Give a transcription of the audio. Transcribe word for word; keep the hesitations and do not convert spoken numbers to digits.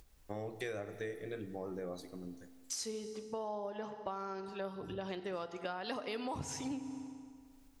O quedarte en el molde, básicamente. Sí, tipo los punks, los, la gente gótica, los emos, sí.